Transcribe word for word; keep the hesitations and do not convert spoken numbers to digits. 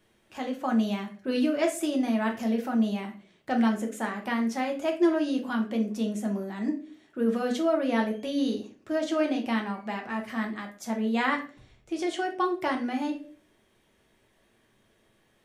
แคลิฟอร์เนียหรือ ยู เอส ซี ในรัฐแคลิฟอร์เนียกำลังศึกษาการใช้เทคโนโลยีความเป็นจริงเสมือนหรือ Virtual Reality เพื่อช่วยในการออกแบบอาคารอัจฉริยะที่จะช่วยป้องกันไม่ให้